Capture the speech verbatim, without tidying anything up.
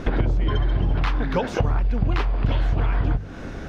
Ghost ride the whip. Ghost ride the